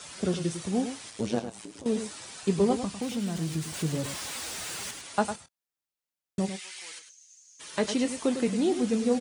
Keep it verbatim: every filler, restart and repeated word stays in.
К Рождеству уже рассыпалась и была похожа на рыбий скелет. А, а через сколько дней будем елку